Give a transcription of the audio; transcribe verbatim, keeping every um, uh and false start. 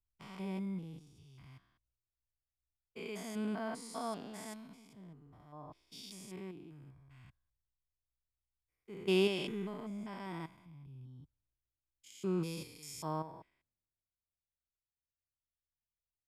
이